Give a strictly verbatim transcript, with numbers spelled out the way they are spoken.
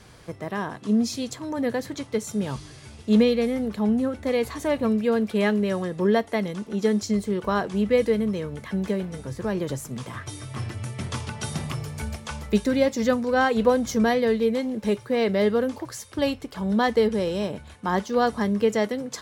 따라 임시 청문회가 소집됐으며 이메일에는 격리호텔의 사설 경비원 계약 내용을 몰랐다는 이전 진술과 위배되는 내용이 담겨 있는 것으로 알려졌습니다. 빅토리아 주정부가 이번 주말 열리는 백 회 멜버른 콕스플레이트 경마대회에 마주와 관계자 등